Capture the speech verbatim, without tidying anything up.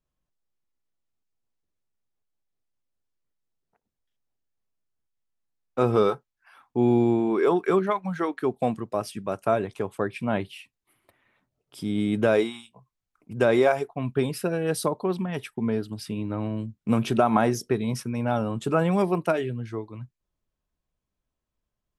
Aham. O... Eu, eu jogo um jogo que eu compro o passe de batalha, que é o Fortnite. Que daí, daí a recompensa é só cosmético mesmo, assim. Não, não te dá mais experiência nem nada. Não te dá nenhuma vantagem no jogo, né?